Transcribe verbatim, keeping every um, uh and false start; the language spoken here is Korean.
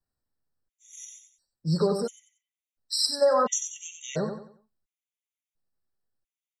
이것은 신뢰와